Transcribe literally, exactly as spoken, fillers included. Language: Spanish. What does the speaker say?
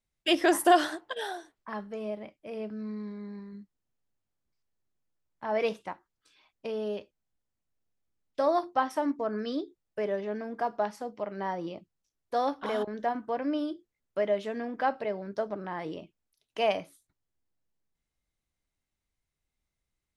Sí, justo. A ver, em, a ver esta. Eh, Todos pasan por mí, pero yo nunca paso por nadie. Todos Ah, preguntan por mí, pero yo nunca pregunto por nadie. ¿Qué es?